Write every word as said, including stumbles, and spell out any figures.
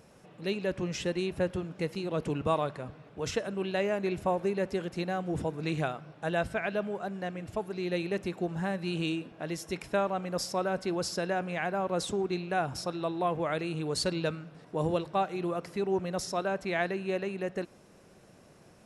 ليلة شريفة كثيرة البركة، وشأن الليالي الفاضلة اغتنام فضلها. ألا فاعلموا أن من فضل ليلتكم هذه الاستكثار من الصلاة والسلام على رسول الله صلى الله عليه وسلم، وهو القائل: أكثروا من الصلاة علي ليلة